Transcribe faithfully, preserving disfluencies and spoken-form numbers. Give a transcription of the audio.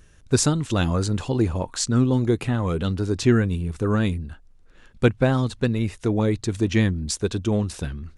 The sunflowers and hollyhocks no longer cowered under the tyranny of the rain, but bowed beneath the weight of the gems that adorned them.